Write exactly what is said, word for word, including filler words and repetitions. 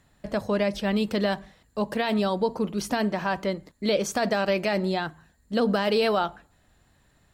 خۆراکیانی کە لە ئۆکرانیا و بۆ کوردستان دەهاتن لە ئێستادا ڕێگانیە لەو بارەیەوە